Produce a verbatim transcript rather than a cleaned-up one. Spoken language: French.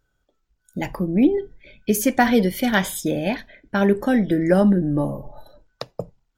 La commune est séparée de Ferrassières par le col de l'Homme Mort.